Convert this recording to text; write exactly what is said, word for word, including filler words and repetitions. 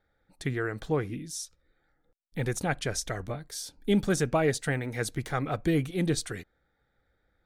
to your employees. And it's not just Starbucks. Implicit bias training has become a big industry.